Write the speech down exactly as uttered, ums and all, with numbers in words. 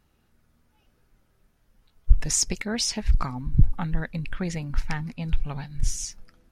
The speakers have come under increasing Fang influence.